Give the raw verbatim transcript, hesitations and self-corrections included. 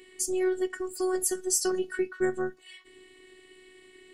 It is near the confluence of the Stony Creek River.